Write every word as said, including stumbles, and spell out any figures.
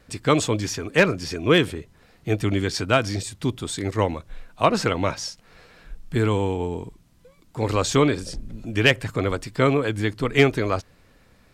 Vaticanos son, eran diecinueve entre universidades e institutos en Roma. Ahora serán más. Pero con relaciones directas con el Vaticano, el director entra en la